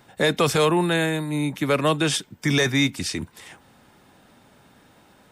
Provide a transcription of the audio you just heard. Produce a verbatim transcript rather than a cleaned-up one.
Ε, το θεωρούν ε, οι κυβερνώντες τηλεδιοίκηση.